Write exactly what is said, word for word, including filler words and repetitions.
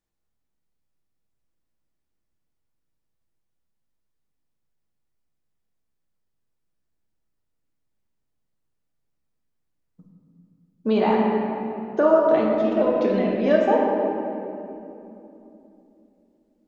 Mira, todo tranquilo, mucho nerviosa.